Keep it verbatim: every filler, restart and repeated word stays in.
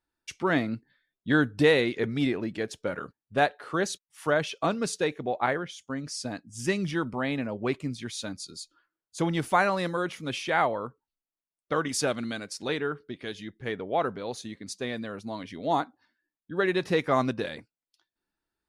spring, your day immediately gets better. That crisp, fresh, unmistakable Irish Spring scent zings your brain and awakens your senses. So when you finally emerge from the shower thirty-seven minutes later, because you pay the water bill so you can stay in there as long as you want, you're ready to take on the day.